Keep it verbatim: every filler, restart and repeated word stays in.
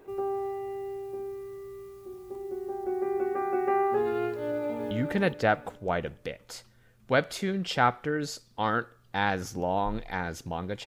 You can adapt quite a bit. Webtoon chapters aren't as long as manga